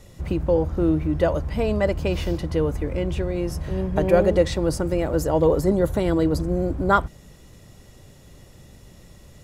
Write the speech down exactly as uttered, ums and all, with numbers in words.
People who you dealt with pain medication to deal with your injuries. Mm-hmm. A drug addiction was something that was, although it was in your family, was n not